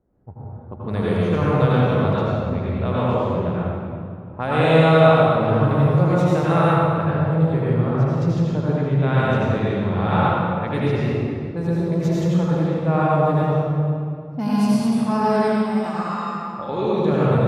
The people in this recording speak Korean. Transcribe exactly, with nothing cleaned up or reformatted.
덕분에 출렁다니는 바다에게 따라왔습니다. 하예야, 어머니 건강하시잖아. 어머니 되면 생신 축하드립니다. 인사드리는 거야. 알겠지? 생신 축하드립니다. 어머니는 생신 축하드립니다. 어우, 잘하네.